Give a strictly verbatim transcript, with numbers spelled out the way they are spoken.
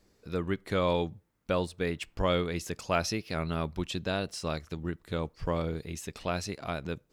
the Rip Curl Bells Beach Pro Easter Classic. I know I butchered that. It's like the Rip Curl Pro Easter Classic. I, the